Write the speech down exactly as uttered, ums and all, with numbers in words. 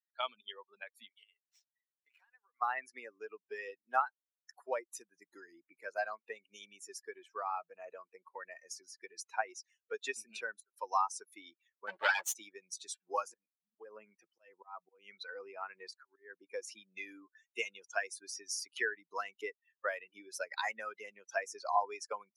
coming here over the next few games. It kind of reminds me a little bit, not quite to the degree, because I don't think Nimi's as good as Rob, and I don't think Kornet is as good as Tice, but just mm-hmm. in terms of philosophy, when Brad Stevens just wasn't willing to play Rob Williams early on in his career because he knew Daniel Tice was his security blanket, right? And he was like, I know Daniel Tice is always going